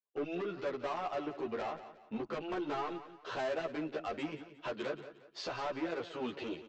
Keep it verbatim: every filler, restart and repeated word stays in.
ام الدرداء الکبریٰ، مکمل نام خیرہ بنت ابی حضرت، صحابیہ رسول تھیں۔